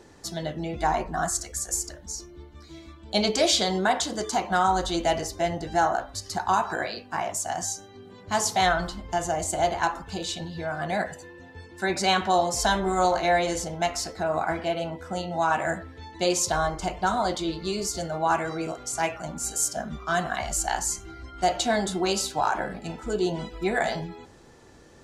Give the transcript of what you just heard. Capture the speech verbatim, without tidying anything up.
of new diagnostic systems. In addition, much of the technology that has been developed to operate I S S has found, as I said, application here on Earth. For example, some rural areas in Mexico are getting clean water based on technology used in the water recycling system on I S S that turns wastewater, including urine,